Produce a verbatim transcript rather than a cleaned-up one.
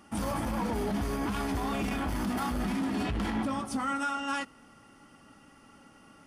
Don't turn on light.